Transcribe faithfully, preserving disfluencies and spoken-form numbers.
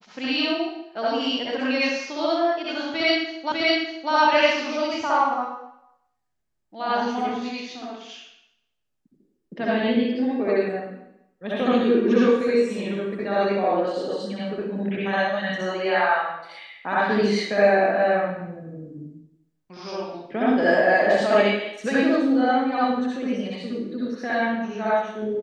frio, ali a tremer-se toda e de repente, lá, repente, lá aparece o João e salva. Lá dos mortos-vivos todos. Também digo uma coisa. Mas pronto, o jogo foi assim, o jogo foi tal e qual. Eles tinham que cumprir mais ou menos ali à, à risca um, o jogo. Pronto, a, a história. Se bem que eles mudaram em algumas coisinhas, tu, tu se calhar não jogaste o